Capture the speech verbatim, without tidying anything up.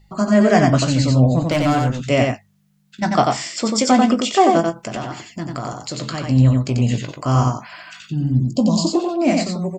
わかんないぐらいの場所にその本店があるので、なんか、そっち側に行く機会があったら、なんか、ちょっと買いに寄ってみるとか、うん、でもあそこのね、その僕